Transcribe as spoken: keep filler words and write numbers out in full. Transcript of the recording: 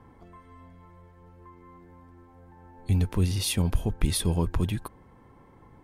Une position propice au repos du corps.